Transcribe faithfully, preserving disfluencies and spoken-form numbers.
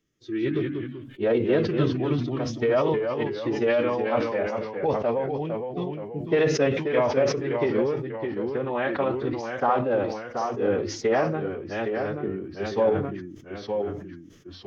E aí dentro dos muros do castelo eles fizeram a festa. Pô, tava muito interessante, porque é uma festa do interior, então não é aquela turistada externa, né? Pessoal, pessoal